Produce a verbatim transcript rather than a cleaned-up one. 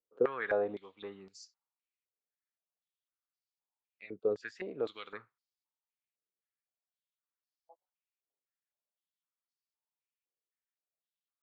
otro era de League of Legends. Entonces sí, los guardé.